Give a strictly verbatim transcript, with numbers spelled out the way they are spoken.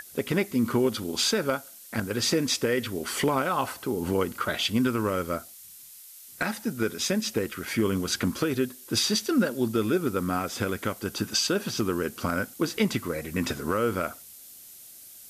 the connecting cords will sever and the descent stage will fly off to avoid crashing into the rover. After the descent stage refueling was completed, the system that will deliver the Mars helicopter to the surface of the red planet was integrated into the rover.